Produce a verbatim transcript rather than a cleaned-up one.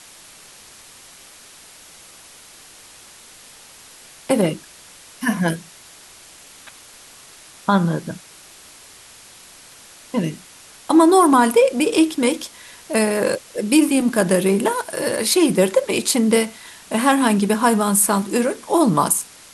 Evet. Hı hı. Anladım. Evet. Ama normalde bir ekmek e, bildiğim kadarıyla e, şeydir değil mi? İçinde herhangi bir hayvansal ürün olmaz.